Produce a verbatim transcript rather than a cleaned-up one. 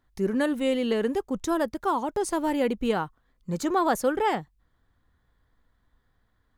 திருநெல்வேலில இருந்து குற்றாலத்துக்கு ஆட்டோ சவாரி அடிப்பியா? நிஜமாவா சொல்ற?